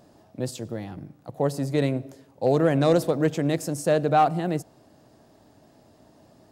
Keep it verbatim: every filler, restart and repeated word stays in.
Mister Graham. Of course, he's getting older, and notice what Richard Nixon said about him. He